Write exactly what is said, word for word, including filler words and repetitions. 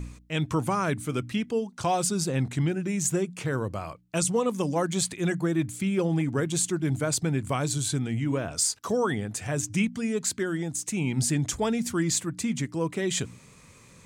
and provide for the people, causes, and communities they care about. As one of the largest integrated fee-only registered investment advisors in the U S, Corient has deeply experienced teams in twenty-three strategic locations.